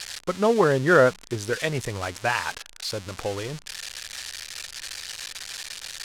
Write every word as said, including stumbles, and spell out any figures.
But nowhere in Europe is there anything like that, said Napoleon.